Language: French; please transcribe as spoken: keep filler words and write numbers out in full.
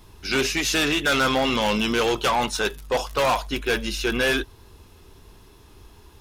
Je suis saisi d'un amendement numéro quarante-sept portant article additionnel